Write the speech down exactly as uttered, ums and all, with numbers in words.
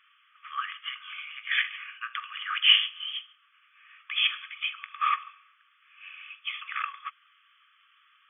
Власти не видишь, надумали учить. Да сейчас где был? Из него.